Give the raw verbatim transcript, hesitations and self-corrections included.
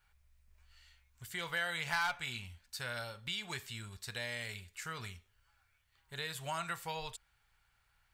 We feel very happy to be with you today, truly. It is wonderful